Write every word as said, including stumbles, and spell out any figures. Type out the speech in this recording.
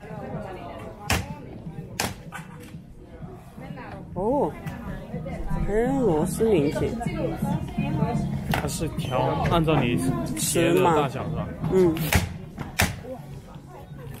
哦，还有螺丝零件。它是调按照你切的大小是吧？嗯。